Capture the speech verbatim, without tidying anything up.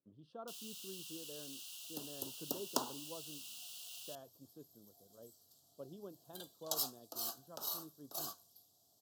I mean, he shot a few threes here, there, and here and there, and he could make them, but he wasn't that consistent with it, right? But he went ten of twelve in that game. He dropped twenty-three points.